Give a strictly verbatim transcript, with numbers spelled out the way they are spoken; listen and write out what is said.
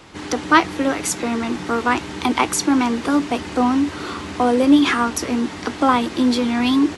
The pipe flow experiment provides an experimental backbone or learning how to apply engineering